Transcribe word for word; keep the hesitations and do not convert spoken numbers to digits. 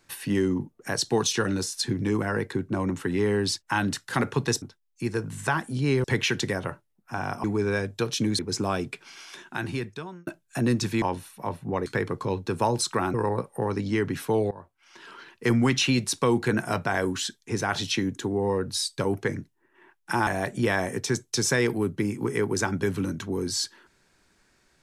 few uh, sports journalists who knew Eric, who'd known him for years, and kind of put this either that year picture together uh, with a Dutch news it was like. And he had done an interview of, of what a paper called De Volkskrant, or, or the year before, in which he'd spoken about his attitude towards doping. Uh, yeah, to to say it would be it was ambivalent was